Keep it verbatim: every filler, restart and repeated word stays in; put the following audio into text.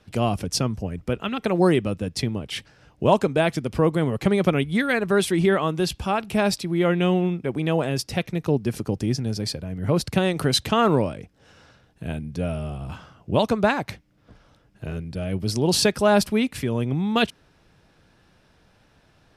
off at some point, but I'm not going to worry about that too much. Welcome back to the program. We're coming up on a year anniversary here on this podcast. We are known that we know as Technical Difficulties, and as I said, I'm your host, Kyan Chris Conroy, and uh, welcome back. And I was a little sick last week, feeling much